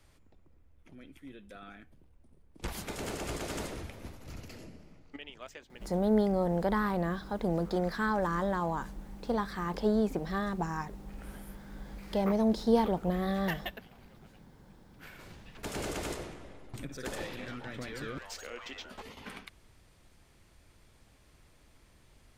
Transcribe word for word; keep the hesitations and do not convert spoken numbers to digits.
I'm waiting for you to die. Mini, last guy's mini. จะไม่มีเงินก็ได้นะเขาถึงมากินข้าวร้านเราอะที่ราคาแค่ยี่สิบห้าบาทแกไม่ต้องเครียดหรอกนะ It's okay, you know, twenty-two. Let's go,